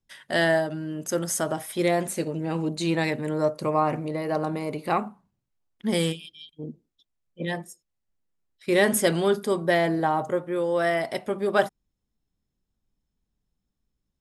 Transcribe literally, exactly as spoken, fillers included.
Ehm, sono stata a Firenze con mia cugina che è venuta a trovarmi, lei dall'America. E Firenze, Firenze è molto bella, proprio, è, è proprio particolare.